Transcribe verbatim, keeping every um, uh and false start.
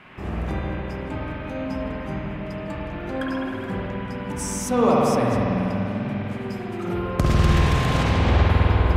It's so upsetting.